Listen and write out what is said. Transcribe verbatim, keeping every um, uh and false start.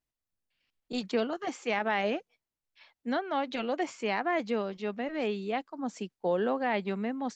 Y yo lo deseaba, ¿eh? No, no, yo lo deseaba, yo, yo me veía como psicóloga, yo me